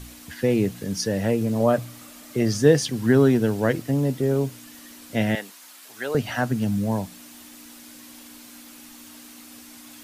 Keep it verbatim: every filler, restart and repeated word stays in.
faith and say, hey, you know what? Is this really the right thing to do? And really having a moral